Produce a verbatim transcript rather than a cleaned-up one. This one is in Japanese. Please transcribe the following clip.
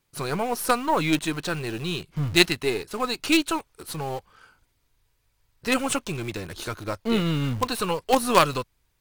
その山本さんの YouTube チャンネルに出てて、うん、そこでケイチョンそのテレフォンショッキングみたいな企画があって、うんうんうん、本当にそのオズワルド